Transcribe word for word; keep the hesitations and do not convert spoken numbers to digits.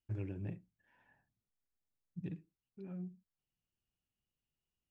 那个人类。对，嗯，